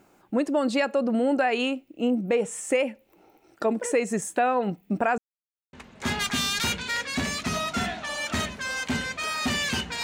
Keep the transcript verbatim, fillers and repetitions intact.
Muito bom dia a todo mundo aí em B C. Como que vocês estão? Um prazer.